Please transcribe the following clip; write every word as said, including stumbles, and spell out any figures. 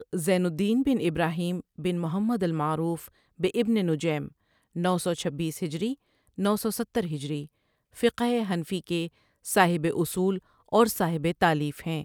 زین الدین بن ابراہیم بن محمد المعروف بابن نجیم نو سو چھبیس ہجری نو سو ستر ہجری فقہ حنفی کے صاحب اصول اور صاحب تالیف ہیں۔